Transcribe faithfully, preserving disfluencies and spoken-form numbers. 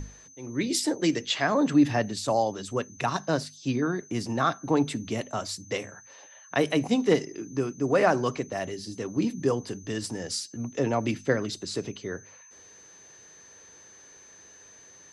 Recently, the challenge we've had to solve is what got us here is not going to get us there. I, I think that the, the way I look at that is, is that we've built a business, and I'll be fairly specific here.